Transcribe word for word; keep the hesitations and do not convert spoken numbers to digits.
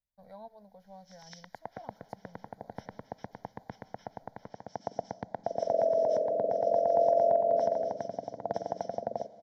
영화 보는 거 좋아하세요? 아니면 친구랑 같이 보는 거 좋아하세요?